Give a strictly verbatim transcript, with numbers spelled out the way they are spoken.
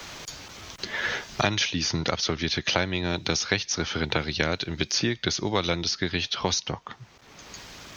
Anschließend absolvierte Kleiminger das Rechtsreferendariat im Bezirk des Oberlandesgericht Rostock.